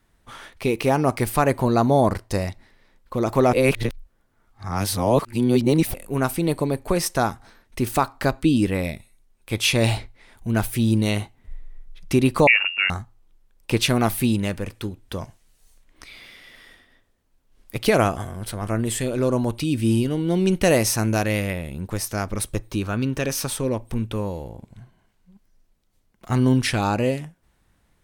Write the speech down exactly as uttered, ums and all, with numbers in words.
che, che hanno a che fare con la morte, con la... Con la... Una fine come questa ti fa capire che c'è una fine, ti ricorda che c'è una fine per tutto. È chiaro, insomma, avranno i suoi loro motivi, non, non mi interessa andare in questa prospettiva, mi interessa solo appunto annunciare